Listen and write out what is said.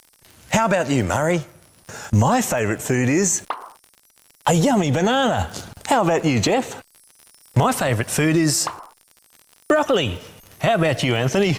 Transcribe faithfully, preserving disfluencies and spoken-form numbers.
How about you, Murray? My favourite food is a yummy banana. How about you, Jeff? My favourite food is broccoli. How about you, Anthony?